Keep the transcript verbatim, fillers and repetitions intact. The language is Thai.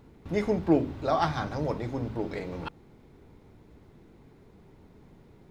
นี่คุณปลูกแล้วอาหารทั้งหมดนี่คุณปลูกเองหรือ